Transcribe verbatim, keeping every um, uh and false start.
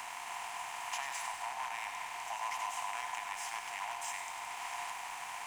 Često govorim ono što su rekli mi sveti oci,